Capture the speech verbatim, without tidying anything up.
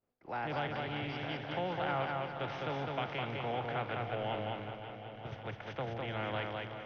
last like, like he, he pulls out the still fucking gore-covered horn, like still, you know, like, like